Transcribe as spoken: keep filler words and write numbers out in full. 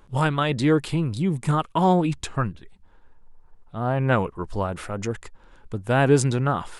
Why, my dear king, you've got all eternity." "I know it," replied Frederick, "but that isn't enough.